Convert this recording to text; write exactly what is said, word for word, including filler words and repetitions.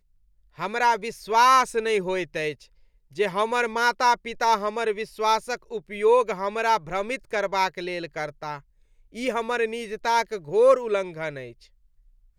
हमरा विश्वास नहि होइत अछि जे हमर माता पिता हमर विश्वासक उपयोग हमरा भ्रमित करबाक लेल करताह। ई हमर निजताक घोर उल्लङ्घन अछि।